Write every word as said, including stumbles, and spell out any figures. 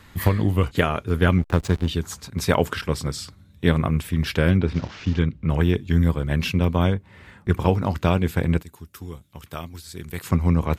von Uwe? Ja, also wir haben tatsächlich jetzt ein sehr aufgeschlossenes Ehrenamt an vielen Stellen. Da sind auch viele neue, jüngere Menschen dabei. Wir brauchen auch da eine veränderte Kultur. Auch da muss es eben weg von Honorar